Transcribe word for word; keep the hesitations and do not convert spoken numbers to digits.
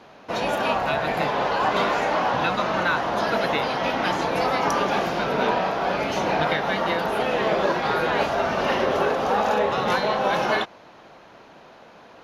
Cheesecake. Ah, okay. Lambak muna. Super pati. Okay, thank you. Bye.